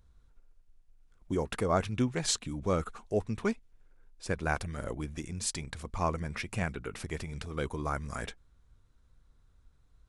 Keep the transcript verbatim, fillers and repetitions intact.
"We ought to go out and do rescue work, oughtn't we?" said Latimer, with the instinct of a parliamentary candidate for getting into the local limelight.